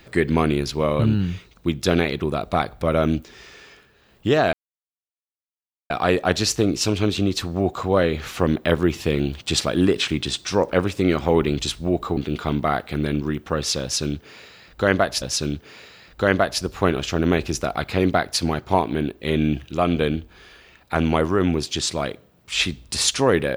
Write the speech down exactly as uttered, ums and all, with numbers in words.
good money as well. And mm. we donated all that back. But um, yeah, I, I just think sometimes you need to walk away from everything, just like literally just drop everything you're holding, just walk on and come back and then reprocess. And going back to this and going back to the point I was trying to make is that I came back to my apartment in London and my room was just like, she destroyed it.